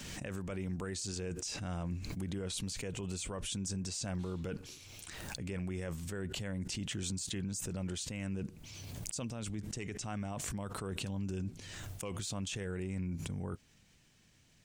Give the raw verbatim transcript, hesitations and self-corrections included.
everybody embraces it. Um, we do have some schedule disruptions in December, but again, we have very caring teachers and students that understand that sometimes we take a time out from our curriculum to focus on charity and work